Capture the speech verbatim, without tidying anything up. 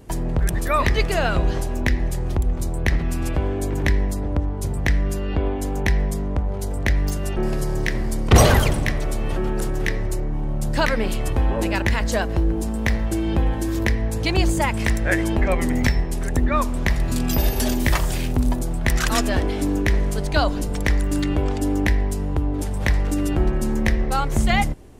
Good to go. Good to go. Cover me. I gotta patch up. Give me a sec. Hey, cover me. Good to go. All done. Let's go. Bomb set.